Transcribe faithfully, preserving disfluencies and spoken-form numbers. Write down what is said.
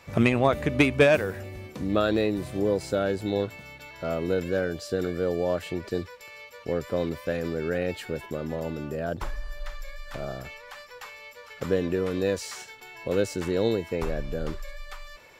I mean, what could be better? My name's Will Sizemore. I live there in Centerville, Washington. Work on the family ranch with my mom and dad. Uh, I've been doing this, well, this is the only thing I've done